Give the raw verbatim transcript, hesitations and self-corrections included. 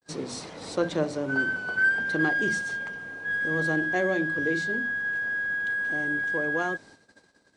Such as um, Tema East, there was an error in collation, and for a while